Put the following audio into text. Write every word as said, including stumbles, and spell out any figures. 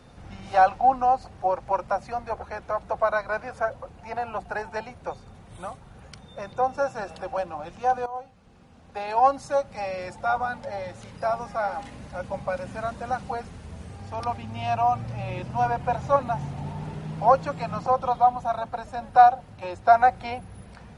y algunos por portación de objeto apto para agredir tienen los tres delitos, ¿no? Entonces, este, bueno, el día de hoy, de once que estaban eh, citados a, a comparecer ante la juez, solo vinieron eh, nueve personas, ocho que nosotros vamos a representar, que están aquí,